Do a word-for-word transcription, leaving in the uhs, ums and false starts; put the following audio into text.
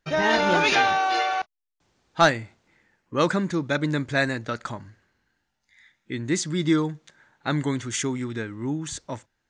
Hi, welcome to badminton planet dot com. In this video, I'm going to show you the rules of